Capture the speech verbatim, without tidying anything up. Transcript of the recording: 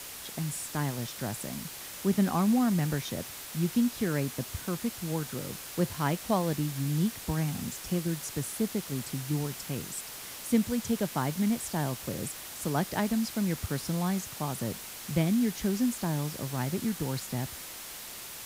and stylish dressing. With an Armoire membership, you can curate the perfect wardrobe with high-quality, unique brands tailored specifically to your taste. Simply take a five-minute style quiz, select items from your personalized closet, then your chosen styles arrive at your doorstep